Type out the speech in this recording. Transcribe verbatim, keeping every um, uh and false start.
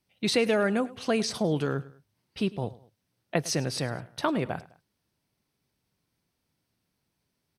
You say there are no placeholder people at Cinecera. Tell me about that.